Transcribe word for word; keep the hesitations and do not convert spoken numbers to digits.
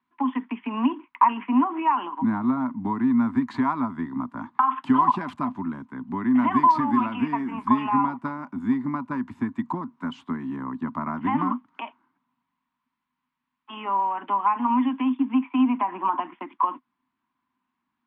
πως επιθυμεί αληθινό διάλογο. Ναι, αλλά μπορεί να δείξει άλλα δείγματα. Αυτό... Και όχι αυτά που λέτε. Μπορεί να δεν δείξει μπορούμε, δηλαδή δείγματα, δείγματα επιθετικότητας στο Αιγαίο, για παράδειγμα. Δεν... Ε... Ο Ερντογάν νομίζω ότι έχει δείξει ήδη τα δείγματα επιθετικότητας.